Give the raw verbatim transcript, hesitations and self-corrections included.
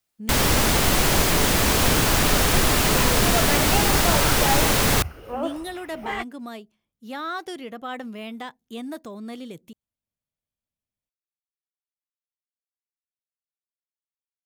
നിങ്ങളുടെ ബാങ്കുമായി യാതൊരു ഇടപാടും വേണ്ട എന്ന തോന്നലിലെത്തി.